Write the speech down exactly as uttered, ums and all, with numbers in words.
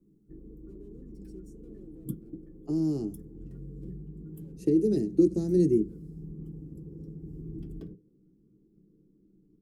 Aa. Şey değil mi? Dur tahmin edeyim.